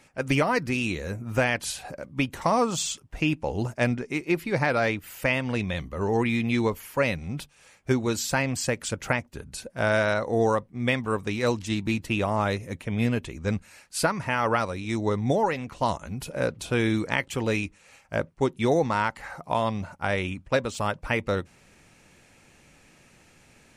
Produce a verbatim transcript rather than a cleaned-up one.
the idea that because people, and if you had a family member or you knew a friend who was same-sex attracted uh, or a member of the L G B T I community, then somehow or other you were more inclined uh, to actually uh, put your mark on a plebiscite paper